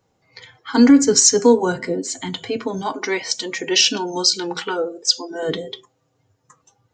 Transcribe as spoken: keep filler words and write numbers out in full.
Hundreds of civil workers and people not dressed in traditional Muslim clothes were murdered.